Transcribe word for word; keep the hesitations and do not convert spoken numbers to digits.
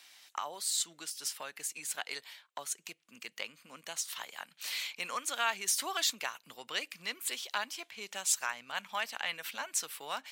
Auszuges des Volkes Israel aus Ägypten gedenken und das feiern. In unserer historischen Gartenrubrik nimmt sich Antje Peters-Reimann heute eine Pflanze vor,